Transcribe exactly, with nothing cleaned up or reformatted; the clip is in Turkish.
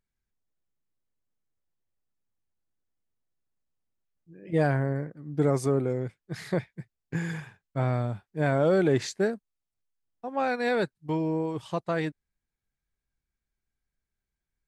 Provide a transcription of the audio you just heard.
Yani biraz öyle. Aa, yani öyle işte. Ama yani evet, bu Hatay